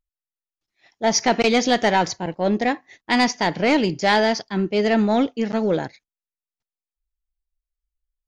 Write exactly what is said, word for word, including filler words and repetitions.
Les capelles laterals, per contra, han estat realitzades en pedra molt irregular.